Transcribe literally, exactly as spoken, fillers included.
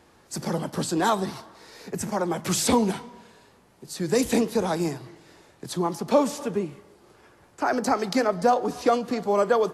It's a part of my personality. It's a part of my persona. It's who they think that I am. It's who I'm supposed to be. Time and time again, I've dealt with young people, and I've dealt with